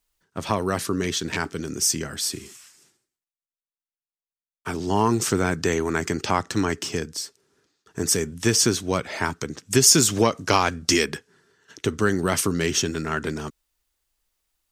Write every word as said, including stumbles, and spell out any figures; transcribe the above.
of how Reformation happened in the C R C. I long for that day when I can talk to my kids and say, this is what happened. This is what God did to bring Reformation in our denomination.